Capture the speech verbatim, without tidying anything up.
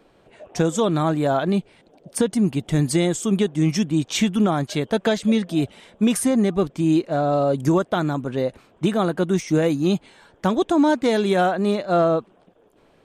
Chozo Nalia, ani Satim ki Tunzen, Sumya Dunju di Chidunanche, ta Kashmir ki Mixe Nebabti Yuwata Nabre, Digan Lakadu Shuayi, Tangu Tomatelia, ani